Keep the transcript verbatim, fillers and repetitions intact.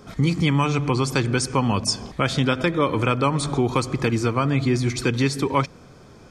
Nikt nie może pozostać bez pomocy. Właśnie dlatego w Radomsku hospitalizowanych jest już czterdzieści osiem